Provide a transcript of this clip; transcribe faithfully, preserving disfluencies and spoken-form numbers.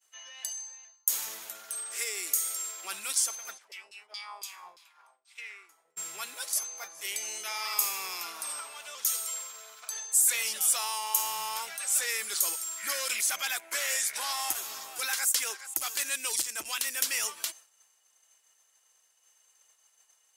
Hey, wano sa padingdong. Wano sa padingdong. Same song, same the color. Know them shot like baseball. Well, like a skill, pop in the notion, I'm one in a mill.